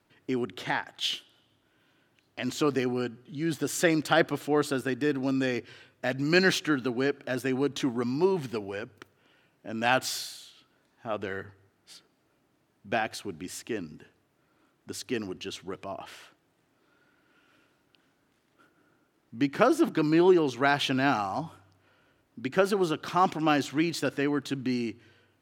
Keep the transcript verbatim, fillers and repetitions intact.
it would catch. And so they would use the same type of force as they did when they administered the whip as they would to remove the whip. And that's how their backs would be skinned. The skin would just rip off. Because of Gamaliel's rationale, because it was a compromise reached that they were to be